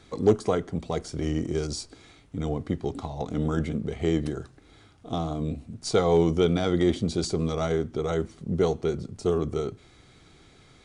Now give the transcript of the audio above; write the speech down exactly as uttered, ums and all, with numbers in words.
What looks like complexity is, you know, what people call emergent behavior. Um, so the navigation system that I that I've built, that sort of the